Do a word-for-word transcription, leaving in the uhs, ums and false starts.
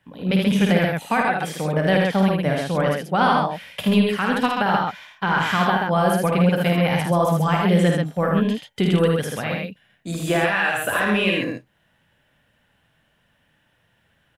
making sure they're part of the story, that they're telling their stories as well. Can you kind of talk about uh, how that was working with the family as well as why it is important to do it this way? Yes. I mean,